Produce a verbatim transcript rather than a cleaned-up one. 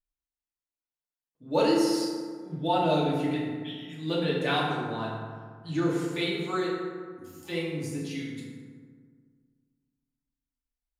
What is one of, if you could limit it down to one, your favorite things that you